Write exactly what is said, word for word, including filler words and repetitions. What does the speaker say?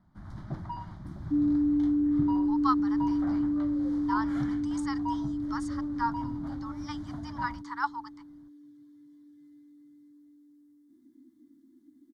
ಕೋಪ ಬರತ್ತೇನ್ರಿ? ನಾನು ಪ್ರತಿ ಸರ್ತಿ ಈ ಬಸ್ ಹತ್ತಾಗ್ಲೂ ಇದೊಳ್ಳೆ ಎತ್ತಿನ ಗಾಡಿ ಥರ ಹೋಗುತ್ತೆ.